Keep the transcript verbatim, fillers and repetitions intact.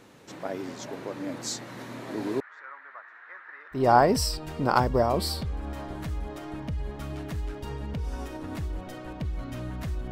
Os países componentes do grupo serão debatidos. The eyes and the eyebrows.